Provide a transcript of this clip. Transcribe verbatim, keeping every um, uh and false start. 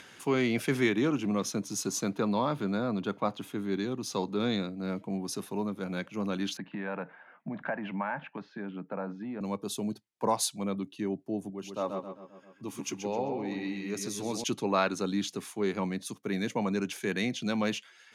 Foi em fevereiro de mil novecentos e sessenta e nove, né, no dia quatro de fevereiro, Saldanha, né, como você falou, né, Werneck, jornalista que era muito carismático, ou seja, trazia uma pessoa muito próxima, né, do que o povo gostava do futebol, e esses onze titulares, a lista foi realmente surpreendente, de uma maneira diferente, né, mas